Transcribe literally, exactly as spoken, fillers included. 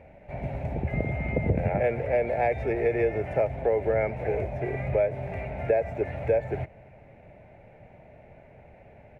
And and actually, it is a tough program to, to but that's the that's the